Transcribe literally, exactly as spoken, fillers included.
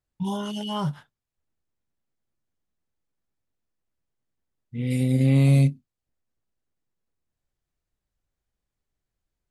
ああ、ええ、